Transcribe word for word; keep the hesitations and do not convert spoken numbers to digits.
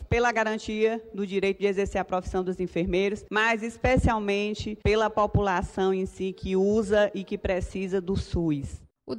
pela garantia do direito de exercer a profissão dos enfermeiros, mas especialmente pela população em si que usa e que precisa do SUS.